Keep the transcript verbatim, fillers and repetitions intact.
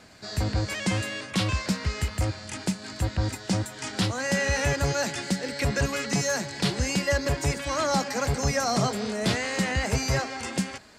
الكبر ولدي ويلا متي فاكرك ويا